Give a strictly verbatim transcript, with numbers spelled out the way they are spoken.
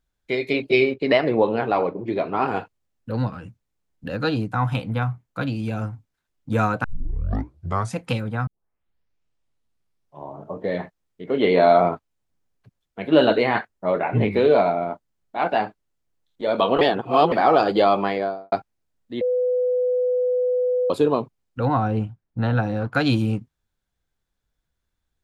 cái cái cái cái đám liên quân á, lâu rồi cũng chưa gặp nó hả? Đúng rồi, để có gì tao hẹn cho, có gì giờ giờ tao tao xét kèo cho. Ờ, ok, thì có gì ờ, mày cứ lên là đi ha, rồi rảnh thì Ừ. cứ ờ, báo tao. Giờ bận quá nè, nó mới mày bảo là giờ mày ờ, đi một xíu đúng không? Đúng rồi, nên là có gì